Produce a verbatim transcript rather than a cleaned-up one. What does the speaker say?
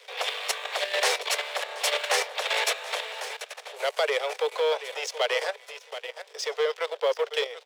Una pareja un poco dispareja, dispareja. Siempre me preocupaba porque